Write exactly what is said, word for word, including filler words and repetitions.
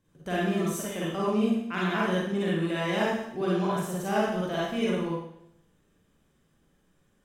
التأمين الصحي القومي عن عدد من الولايات والمؤسسات وتأثيره